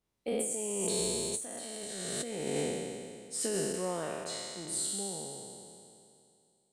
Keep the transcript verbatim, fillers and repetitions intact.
It seemed such a thing, so bright and small.